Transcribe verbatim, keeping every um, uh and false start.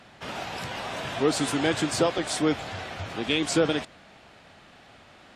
Of course, as we mentioned, Celtics with the game seven.